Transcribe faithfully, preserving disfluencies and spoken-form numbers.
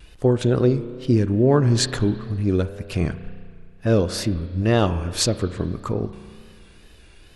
Fortunately, he had worn his coat when he left the camp, else he would now have suffered from the cold.